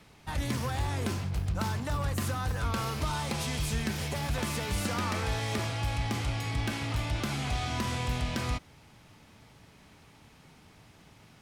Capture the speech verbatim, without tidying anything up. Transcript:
Anyway, I know it's not unlike you to ever say sorry.